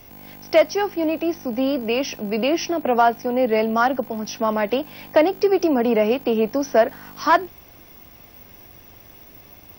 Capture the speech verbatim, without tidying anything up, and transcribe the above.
statue of unity સુધી દેશ વિદેશના પ્રવાસીઓને રેલમાર્ગ પહોંચવા માટે કનેક્ટિવિટી મળી રહે તે હેતુસર હાથ